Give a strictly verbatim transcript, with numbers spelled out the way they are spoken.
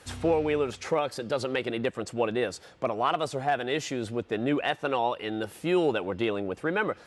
four-wheelers, trucks, it doesn't make any difference what it is. But a lot of us are having issues with the new ethanol in the fuel that we're dealing with. Remember,